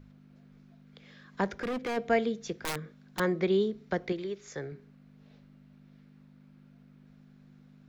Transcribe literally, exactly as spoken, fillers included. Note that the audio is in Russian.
Открытая политика. Андрей Потылицын.